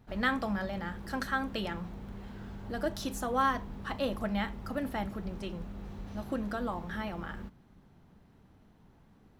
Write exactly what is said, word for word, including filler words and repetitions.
ไปนั่งตรงนั้นเลยนะข้างๆเตียงแล้วก็คิดซะว่าพระเอกคนนี้เขาเป็นแฟนคุณจริงๆแล้วคุณก็ร้องไห้ออกมา